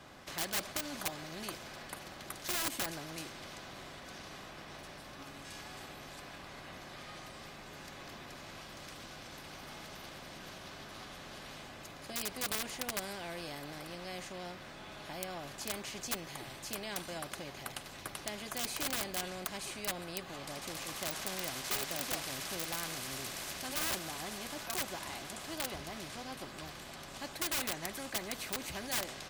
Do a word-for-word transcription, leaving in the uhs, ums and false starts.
台的奔跑能力、周旋能力。所以对罗诗雯而言呢，应该说还要坚持进台，尽量不要退台。但是在训练当中，他需要弥补的就是在中远台的这种对拉能力。但他很难，你看他个子矮，他推到远台，你说他怎么弄？他推到远台之后，感觉球全在